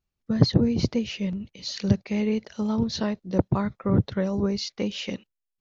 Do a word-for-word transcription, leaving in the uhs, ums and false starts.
Busway station is located alongside the Park Road railway station.